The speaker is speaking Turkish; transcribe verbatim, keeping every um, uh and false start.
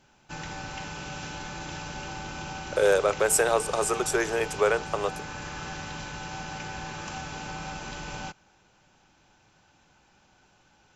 Ee, bak ben seni haz hazırlık sürecinden itibaren anlatayım.